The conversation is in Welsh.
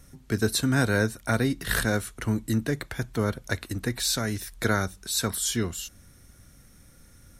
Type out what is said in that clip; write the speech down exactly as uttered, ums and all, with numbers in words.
Bydd y tymheredd ar ei uchaf rhwng un deg pedwar ac un deg saith gradd Celsiws.